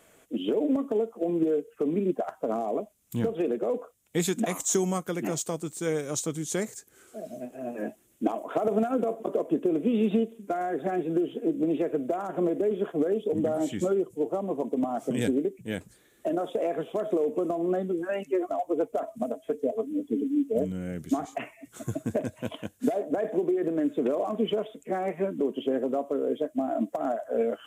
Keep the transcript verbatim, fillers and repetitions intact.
zo makkelijk om je familie te achterhalen. Ja. Dat wil ik ook. Is het nou, echt zo makkelijk nee. als, dat het, uh, als dat u het zegt? Uh, nou, ga ervan uit dat wat op je televisie ziet, daar zijn ze dus, ik wil niet zeggen dagen mee bezig geweest om ja, daar precies. een smeuig programma van te maken natuurlijk. Ja, ja. En als ze ergens vastlopen, dan nemen ze in één keer een andere tak. Maar dat vertellen we natuurlijk niet. Hè? Nee, precies. Maar wij, wij proberen de mensen wel enthousiast te krijgen door te zeggen dat er zeg maar een paar uh,